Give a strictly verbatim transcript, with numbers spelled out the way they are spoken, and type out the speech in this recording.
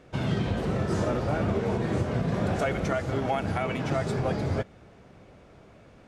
The type of track that we want, how many tracks we'd like to fit.